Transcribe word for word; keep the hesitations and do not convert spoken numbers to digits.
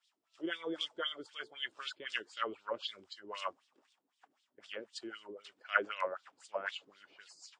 I'm going to walk around this place when we first came here because I was rushing to uh, get to uh, Kaiser slash Lucius.